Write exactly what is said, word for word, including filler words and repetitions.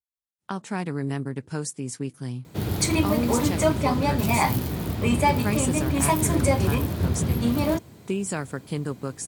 I'll try to remember to post these weekly. 출입문 오른쪽 벽면이나 의자 밑에 있는 비상 손잡이는 임의로. These are for Kindle books.